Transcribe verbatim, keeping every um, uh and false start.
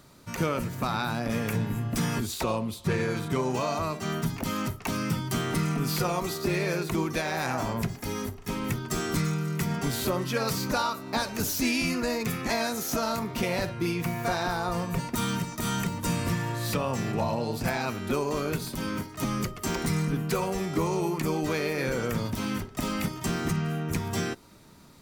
confined. Some stairs go up, some stairs go down. Some just stop at the ceiling and some can't be found. Some walls have doors that don't go nowhere.